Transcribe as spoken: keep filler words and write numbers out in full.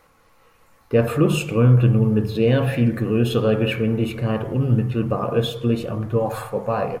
Der Fluss strömte nun mit sehr viel größerer Geschwindigkeit unmittelbar östlich am Dorf vorbei.